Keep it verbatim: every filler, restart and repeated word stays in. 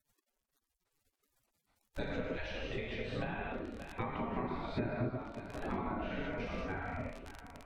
Teacher's map, how to process and how to